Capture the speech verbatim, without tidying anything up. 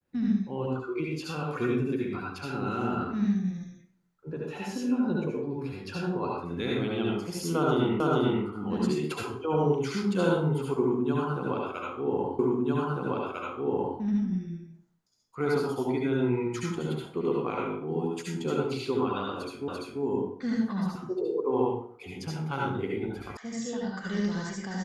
음. 어 전기차 브랜드들이 많잖아. 음. 근데 테슬라는 쪼금 괜찮은 것 같은데 왜냐면 테슬라는 그 뭐지 음. 전동 충전소를 운영한다고 하더라고. 그걸 운영한다고 하더라고. 음. 그래서 거기는 충전 속도도 빠르고 충전기도 많아 가지고 가지고 그 어. 상대적으로 괜찮다는 얘기는 들었 테슬라가 그래도 아직까지